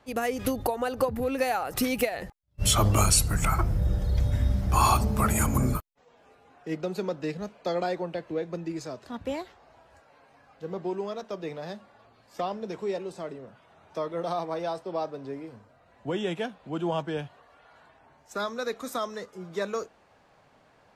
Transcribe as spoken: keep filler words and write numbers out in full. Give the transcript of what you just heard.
भाई तू कोमल को भूल गया, ठीक है? शाबाश बेटा, बहुत बढ़िया मुन्ना। एकदम से मत देखना, तगड़ा आई कांटेक्ट हुआ एक बंदी के साथ। कहाँ पे है? जब मैं बोलूंगा ना तब देखना है। सामने देखो येलो साड़ी में, तगड़ा भाई, आज तो बात बन जाएगी। वही है क्या वो जो वहाँ पे है? सामने देखो, सामने येलो।